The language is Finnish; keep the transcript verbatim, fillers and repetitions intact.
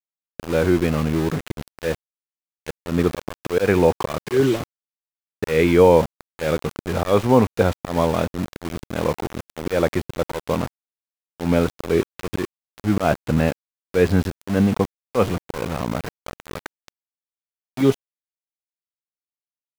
hyvin on juurikin se, että niillä tapahtuu eri lokaatioissa. Kyllä. Se ei ole helposti. Sitä olisi voinut tehdä samanlaisen uusissa elokuvissa vieläkin sitä kotona. Mun mielestä oli tosi hyvä, että ne vei sen sitten niin toiselle puolelle Amerikkaan. Just